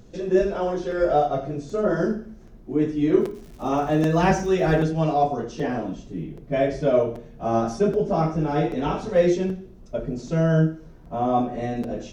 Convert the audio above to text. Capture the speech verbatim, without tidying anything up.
Then I want to share a, a concern with you. Uh, and then lastly, I just want to offer a challenge to you. Okay, so uh, simple talk tonight, an observation, a concern, um, and a challenge.